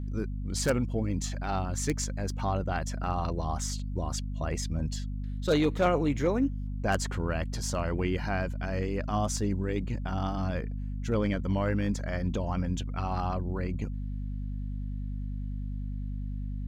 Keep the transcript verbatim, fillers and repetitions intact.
the seven point six as part of that uh, last last placement. So you're currently drilling? That's correct. So we have a R C rig uh, drilling at the moment and diamond uh, rig.